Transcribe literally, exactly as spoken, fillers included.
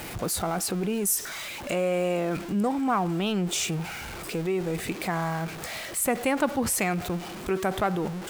Posso falar sobre isso? É, normalmente, quer ver? Vai ficar setenta por cento para o tatuador,